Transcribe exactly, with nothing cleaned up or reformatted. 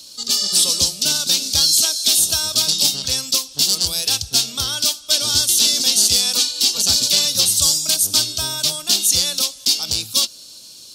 Solo una venganza que estaba cumpliendo. Yo no era tan malo, pero así me hicieron. Pues aquellos hombres mandaron al cielo a mi hijo.